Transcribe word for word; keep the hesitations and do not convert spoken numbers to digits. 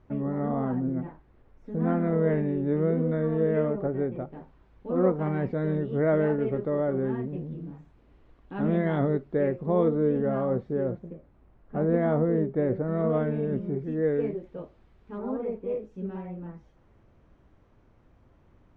者は皆砂の上に自分の家を建てた愚かな人に比べることができます。雨が降って洪水が押し寄せ、風が吹いてその場に打ちつけると倒れてしまいます。